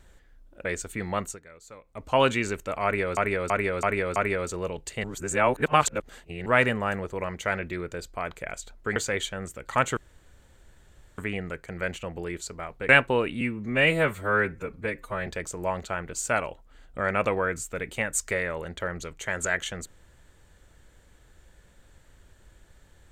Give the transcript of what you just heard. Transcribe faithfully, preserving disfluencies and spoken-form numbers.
a few months ago. So apologies if the audio is audio is audio is audio is audio is a little tin. This is right in line with what I'm trying to do with this podcast. Bring conversations that contravene the conventional beliefs about Bitcoin. For example, you may have heard that Bitcoin takes a long time to settle, or in other words, that it can't scale in terms of transactions